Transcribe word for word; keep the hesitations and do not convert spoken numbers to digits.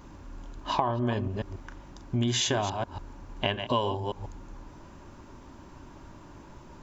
Harmon, Misha, and Earl.